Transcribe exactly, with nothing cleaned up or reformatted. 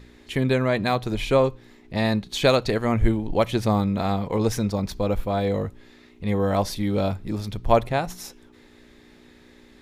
tuned in right now to the show. And shout out to everyone who watches on uh, or listens on Spotify or anywhere else you uh, you listen to podcasts.